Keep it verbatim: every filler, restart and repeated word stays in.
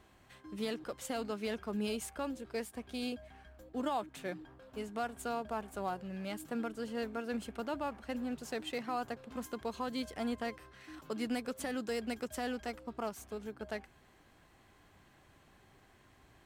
wielko, pseudo-wielkomiejską, tylko jest taki uroczy. Jest bardzo, bardzo ładnym miastem, bardzo, się, bardzo mi się podoba. Chętnie bym tu sobie przyjechała tak po prostu pochodzić, a nie tak od jednego celu do jednego celu, tak po prostu, tylko tak